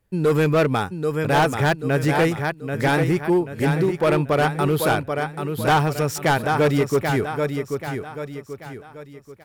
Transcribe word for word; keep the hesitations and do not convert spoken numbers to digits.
नोभेम्बरमा राजघाट नजिकै गान्धीको हिन्दू परम्परा अनुसार दाह संस्कार गरिएको थियो गरिएको थियो गरिएको थियो।